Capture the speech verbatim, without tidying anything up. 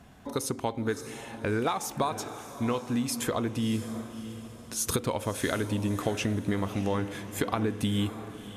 Podcast supporten willst. Last but not least, für alle, die das dritte Offer, für alle, die, die ein Coaching mit mir machen wollen, für alle, die